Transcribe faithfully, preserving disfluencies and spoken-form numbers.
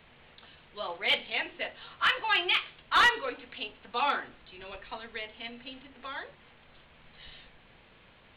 Well, Red Hen said, I'm going next. I'm going to paint the barn. Do you know what color Red Hen painted the barn?